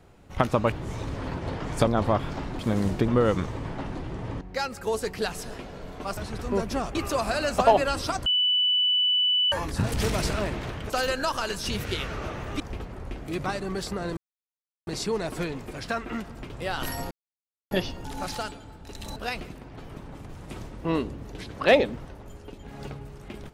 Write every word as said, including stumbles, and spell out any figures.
Panzerbrecher. Sagen einfach ein Ding mögen. Ganz große Klasse. Was ist unser Job? Wie zur Hölle sollen oh. wir das schaffen? Uns halte was ein. Was soll denn noch alles schief gehen? Wie wir beide müssen eine Mission erfüllen. Verstanden? Ja. Ich. Verstanden. Sprengen. Hm. Sprengen?